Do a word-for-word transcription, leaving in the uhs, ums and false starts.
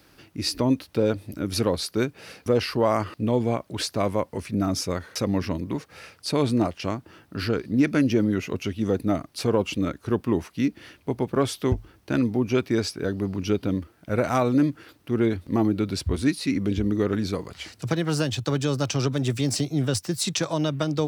I stąd te wzrosty. Weszła nowa ustawa o finansach samorządów, co oznacza, że nie będziemy już oczekiwać na coroczne kroplówki, bo po prostu ten budżet jest jakby budżetem realnym, który mamy do dyspozycji i będziemy go realizować. To panie prezydencie, to będzie oznaczało, że będzie więcej inwestycji, czy one będą